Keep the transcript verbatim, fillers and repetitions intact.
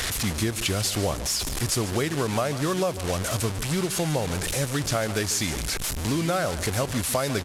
If you give just once, it's a way to remind your loved one of a beautiful moment every time they see it. Blue Nile can help you find the